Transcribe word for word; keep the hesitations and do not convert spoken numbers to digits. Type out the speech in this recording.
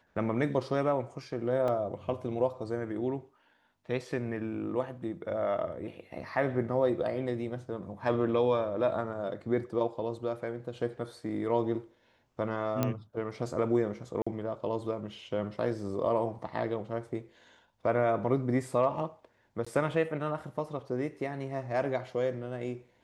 لما بنكبر شويه بقى ونخش اللي هي مرحله المراهقه زي ما بيقولوا، تحس ان الواحد بيبقى يح- حابب ان هو يبقى عيلة دي مثلا، او حابب اللي هو لا انا كبرت بقى وخلاص بقى، فاهم انت، شايف نفسي راجل. فانا مش امم. مش هسأل ابويا، مش هسأل امي، لا خلاص بقى مش مش عايز ارائهم في حاجة ومش عارف ايه. فانا مريت بدي الصراحة. بس انا شايف ان انا اخر فترة ابتديت يعني ها- هرجع شوية ان انا ايه،